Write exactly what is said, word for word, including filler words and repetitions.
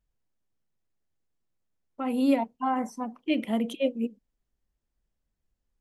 वही यार, सबके घर के वही।